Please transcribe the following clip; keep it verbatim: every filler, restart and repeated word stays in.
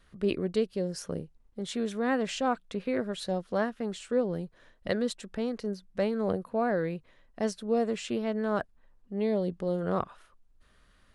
beat ridiculously, and she was rather shocked to hear herself laughing shrilly at Mister Panton's banal inquiry as to whether she had not nearly blown off.